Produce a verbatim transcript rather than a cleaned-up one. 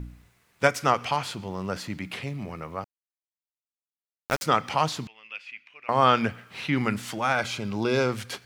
That's not possible unless he became one of us. That's not possible unless he put on human flesh and lived